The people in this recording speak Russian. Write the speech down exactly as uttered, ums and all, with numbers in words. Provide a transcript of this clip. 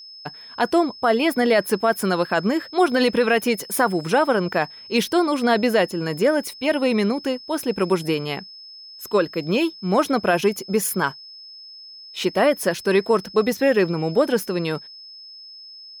О том, полезно ли отсыпаться на выходных, можно ли превратить сову в жаворонка и что нужно обязательно делать в первые минуты после пробуждения. Сколько дней можно прожить без сна? Считается, что рекорд по беспрерывному бодрствованию